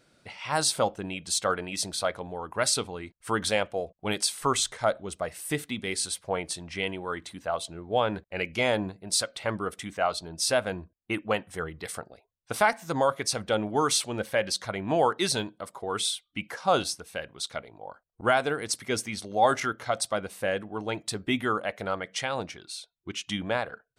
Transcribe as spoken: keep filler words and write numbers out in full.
has felt the need to start an easing cycle more aggressively. For example, when its first cut was by fifty basis points in January two thousand one, and again in September of two thousand seven, it went very differently. The fact that the markets have done worse when the Fed is cutting more isn't, of course, because the Fed was cutting more. Rather, it's because these larger cuts by the Fed were linked to bigger economic challenges, which do matter.